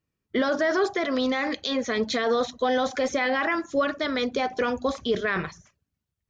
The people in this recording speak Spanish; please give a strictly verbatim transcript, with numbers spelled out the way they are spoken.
Los dedos terminan ensanchados con los que se agarran fuertemente a troncos y ramas.